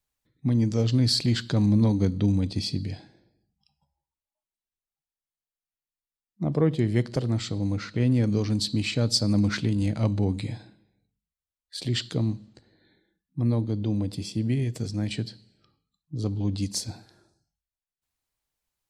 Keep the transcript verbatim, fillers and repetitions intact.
Мы не должны слишком много думать о себе. Напротив, вектор нашего мышления должен смещаться на мышление о Боге. Слишком много думать о себе – это значит заблудиться.